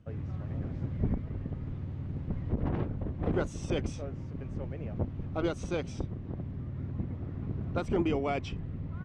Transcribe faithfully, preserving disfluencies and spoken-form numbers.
I've got six. There's been so many of them. I've got six. That's gonna be a wedge.